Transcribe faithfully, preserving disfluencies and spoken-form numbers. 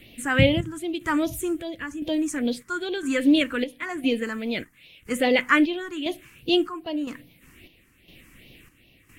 Saberes, los invitamos a sintonizarnos todos los días miércoles a las diez de la mañana. Les habla Angie Rodríguez y en compañía